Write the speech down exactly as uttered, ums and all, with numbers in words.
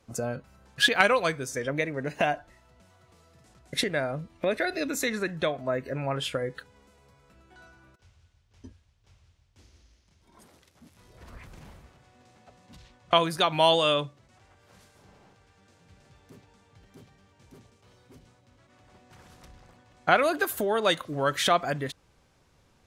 That. Actually, I don't like this stage. I'm getting rid of that. Actually, no. But I'm trying to think of the stages I don't like and want to strike. Oh, he's got Malo. I don't like the four like workshop addition.